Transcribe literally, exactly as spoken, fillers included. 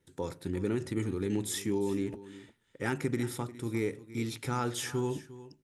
sport, mi è veramente piaciuto, le emozioni e anche per il fatto che il calcio